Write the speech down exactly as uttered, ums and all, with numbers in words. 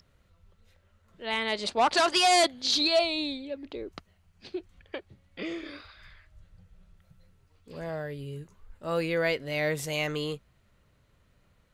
And I just walked off the edge. Yay! I'm a derp. Where are you? Oh, you're right there, Zammy.